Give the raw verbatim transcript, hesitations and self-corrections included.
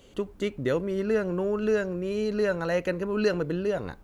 จุกจิกเดี๋ยวมีเรื่องนู้นเรื่องนี้เรื่องอะไรกันก็ไม่รู้เรื่องมันเป็นเรื่องอ่ะ